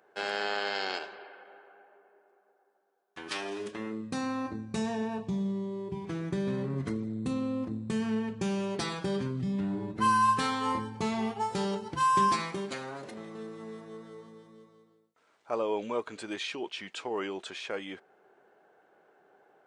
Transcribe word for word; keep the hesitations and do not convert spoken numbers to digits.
Hello and welcome to this short tutorial to show you